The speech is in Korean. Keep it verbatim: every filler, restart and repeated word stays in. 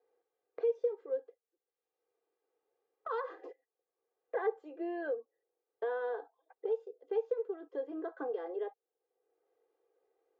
패션 프루트. 아, 나 지금 나 패시, 패션 프루트 생각한 게 아니라